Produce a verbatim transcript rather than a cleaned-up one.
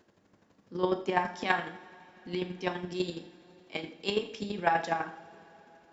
Low Thia Khiang Lim Tiong Ghee and A P Rajah